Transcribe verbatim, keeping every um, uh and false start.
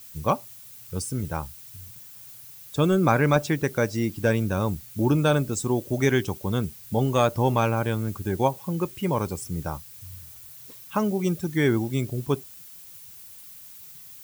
건가? 였습니다. 저는 말을 마칠 때까지 기다린 다음 모른다는 뜻으로 고개를 젓고는 뭔가 더 말하려는 그들과 황급히 멀어졌습니다. 한국인 특유의 외국인 공포